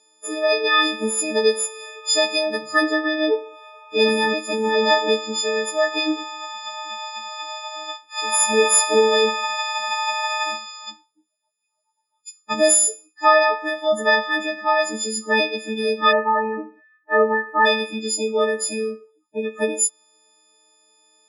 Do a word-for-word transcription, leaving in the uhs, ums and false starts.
Checking the content, in everything I love, making sure it's working. Smooth schooling. This car output holds about one hundred cars, which is great if you're doing higher volume. It'll work fine if you just need one or two in a place.